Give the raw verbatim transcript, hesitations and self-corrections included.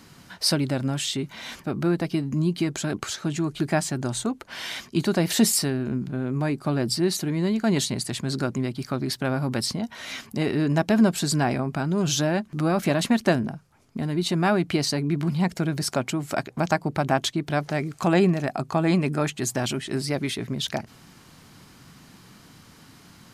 Solidarności. Były takie dni, kiedy przychodziło kilkaset osób i tutaj wszyscy moi koledzy, z którymi no niekoniecznie jesteśmy zgodni w jakichkolwiek sprawach obecnie, na pewno przyznają panu, że była ofiara śmiertelna. Mianowicie mały piesek, Bibunia, który wyskoczył w ataku padaczki, prawda, jak kolejny, kolejny gość zdarzył się, zjawił się w mieszkaniu.